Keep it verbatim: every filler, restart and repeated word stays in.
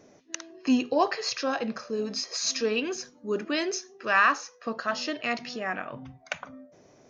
The orchestra includes strings, woodwinds, brass, percussion and piano.